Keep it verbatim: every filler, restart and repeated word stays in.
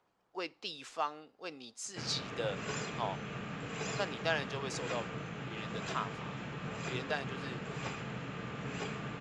为地方、为你自己的哦，那你当然就会受到别人的挞伐，别人当然就是